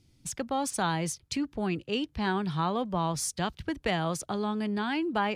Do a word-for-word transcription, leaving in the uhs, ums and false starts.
basketball-sized two point eight pound hollow ball stuffed with bells along a nine by